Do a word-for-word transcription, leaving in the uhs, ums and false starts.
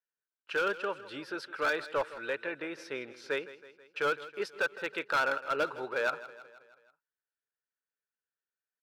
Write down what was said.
church of Jesus Christ of letter Day Saints से church इस तथ्य के कारण अलग हो गया